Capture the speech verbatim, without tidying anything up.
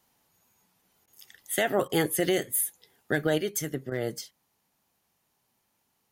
Several incidents related to the bridge.